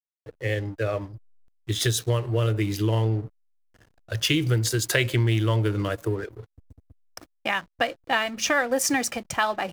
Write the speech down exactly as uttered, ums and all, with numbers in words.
and um, it's just one one of these long achievements that's taking me longer than I thought it would. Yeah, but I'm sure our listeners could tell by